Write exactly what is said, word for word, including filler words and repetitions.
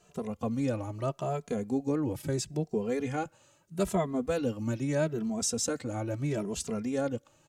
الرقمية العملاقة كجوجل وفيسبوك وغيرها دفع مبالغ مالية للمؤسسات الإعلامية الأسترالية